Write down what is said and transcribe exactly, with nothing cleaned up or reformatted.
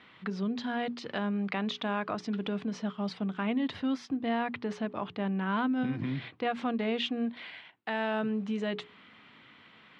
Gesundheit ähm, ganz stark aus dem Bedürfnis heraus von Reinhild Fürstenberg, deshalb auch der Name mhm. der Foundation, ähm, die seit